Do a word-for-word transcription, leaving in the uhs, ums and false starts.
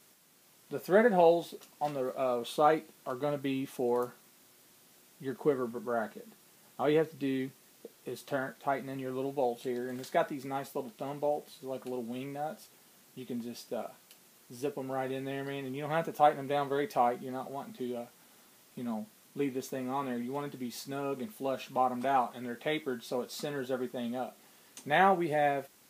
the threaded holes on the uh, sight are going to be for your quiver bracket. All you have to do is turn, tighten in your little bolts here, and it's got these nice little thumb bolts, like little wing nuts. You can just uh, zip them right in there, man, and you don't have to tighten them down very tight. You're not wanting to, uh, you know, leave this thing on there. You want it to be snug and flush bottomed out, and they're tapered so it centers everything up. Now we have